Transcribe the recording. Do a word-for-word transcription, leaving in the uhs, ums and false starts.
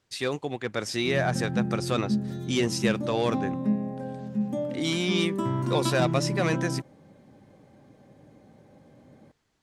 como que persigue a ciertas personas y en cierto orden. Y, o sea, básicamente...